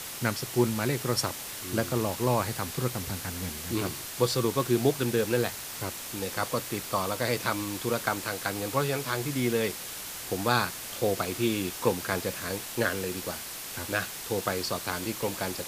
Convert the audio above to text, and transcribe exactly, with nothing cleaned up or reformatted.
นามสกุลหมายเลขโทรศัพท์และก็หลอกล่อให้ทำธุรกรรมทางการเงินนะครับบทสรุปก็คือมุกเดิมๆนั่นแหละครับนะครับก็ติดต่อแล้วก็ให้ทำธุรกรรมทางการเงินเพราะฉะนั้นทางที่ดีเลยผมว่าโทรไปที่กรมการจัดหางานเลยดีกว่านะโทรไปสอบถามที่กรมการจัด